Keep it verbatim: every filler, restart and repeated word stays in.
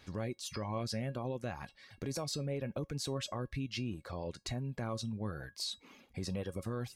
right straws and all of that, but he's also made an open source R P G called ten thousand Words. He's a native of Earth,